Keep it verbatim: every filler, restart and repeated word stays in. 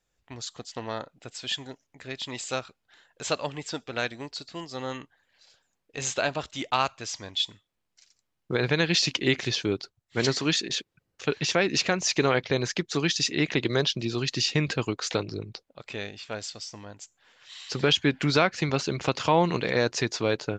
Ich muss kurz nochmal dazwischen grätschen. Ich sag, es hat auch nichts mit Beleidigung zu tun, sondern es ist einfach die Art des Menschen. Wenn, wenn er richtig eklig wird. Wenn er so richtig, ich, ich weiß, ich kann es nicht genau erklären. Es gibt so richtig eklige Menschen, die so richtig hinterrücks dann sind. Okay, ich weiß, was du meinst. Zum Beispiel, du sagst ihm was im Vertrauen und er erzählt's weiter.